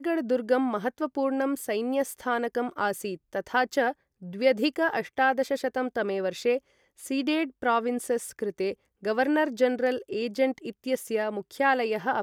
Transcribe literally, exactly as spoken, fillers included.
गढ़ दुर्गं महत्त्वपूर्णं सैन्यस्थानकम् आसीत् तथा च द्व्यधिक अष्टादशशतं तमे वर्षे सीडेड् प्राविन्सेस् कृते गवर्नर् जनरल् एजेण्ट् इत्यस्य मुख्यालयः अपि।